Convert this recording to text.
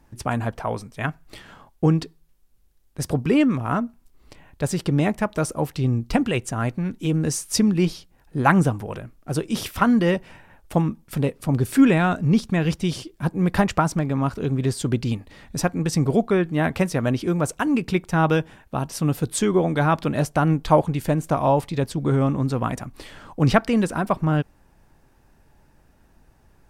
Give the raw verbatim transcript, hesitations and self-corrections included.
Zweieinhalbtausend, ja. Und das Problem war, dass ich gemerkt habe, dass auf den Template-Seiten eben es ziemlich langsam wurde. Also ich fand vom, von der, vom Gefühl her nicht mehr richtig, hat mir keinen Spaß mehr gemacht, irgendwie das zu bedienen. Es hat ein bisschen geruckelt, ja, kennst du ja, wenn ich irgendwas angeklickt habe, war es so eine Verzögerung gehabt und erst dann tauchen die Fenster auf, die dazugehören und so weiter. Und ich habe denen das einfach mal